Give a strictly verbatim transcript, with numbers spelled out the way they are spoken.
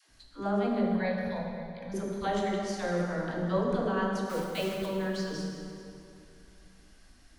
Loving and grateful, it was a pleasure to serve her, and both the lads were faithful nurses.